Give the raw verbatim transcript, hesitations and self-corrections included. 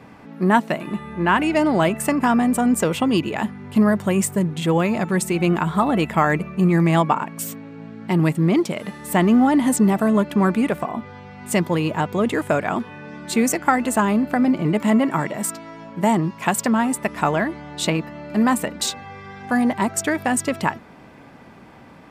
Nothing, not even likes and comments on social media, can replace the joy of receiving a holiday card in your mailbox. And with Minted, sending one has never looked more beautiful. Simply upload your photo, choose a card design from an independent artist, then customize the color, shape, and message for an extra festive touch.